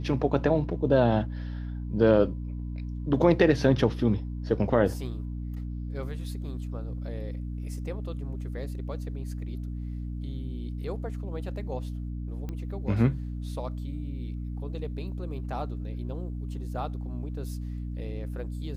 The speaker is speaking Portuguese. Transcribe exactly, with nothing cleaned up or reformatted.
tira um pouco até um pouco da, da do quão interessante é o filme. Você concorda? Sim. Eu vejo o seguinte, mano, é, esse tema todo de multiverso, ele pode ser bem escrito, e eu particularmente até gosto, não vou mentir que eu gosto, uhum. Só que quando ele é bem implementado, né, e não utilizado como muitas é, franquias